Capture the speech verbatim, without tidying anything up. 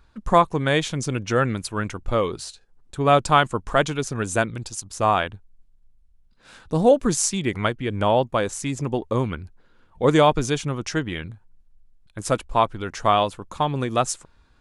Proclamations and adjournments were interposed, to allow time for prejudice and resentment to subside. The whole proceeding might be annulled by a seasonable omen, or the opposition of a tribune, and such popular trials were commonly less